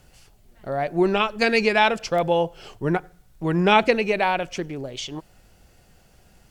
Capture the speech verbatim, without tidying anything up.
All right? We're not going to get out of trouble. We're not, we're not going to get out of tribulation.